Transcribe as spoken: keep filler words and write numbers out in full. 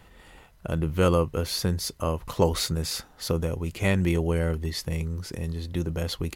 uh, develop a sense of closeness so that we can be aware of these things and just do the best we